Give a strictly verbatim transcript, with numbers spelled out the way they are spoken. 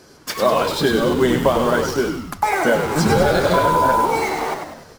Oh shit, we ain't find the right shit.